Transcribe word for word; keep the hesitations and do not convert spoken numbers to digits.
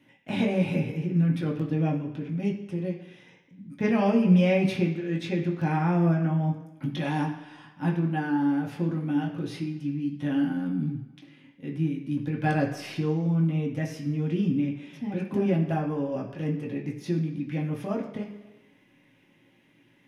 Eh, non ce lo potevamo permettere, però i miei ci, ci educavano già ad una forma così di vita, di, di preparazione da signorine, certo. Per cui andavo a prendere lezioni di pianoforte